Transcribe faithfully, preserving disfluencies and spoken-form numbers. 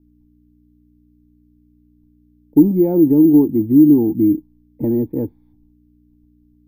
Ƙungiyar Jangoɓe Julowooɓe M S S